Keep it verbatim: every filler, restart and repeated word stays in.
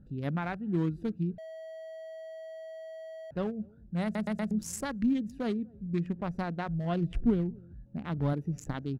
que é maravilhoso isso aqui. Então, né, não sabia disso aí, deixou passar, dar mole, tipo eu. Agora vocês sabem